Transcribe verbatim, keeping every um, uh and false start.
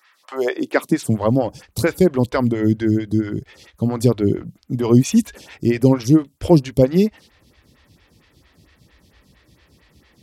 écartés sont vraiment très faibles en termes de, de, de comment dire de, de réussite. Et dans le jeu proche du panier,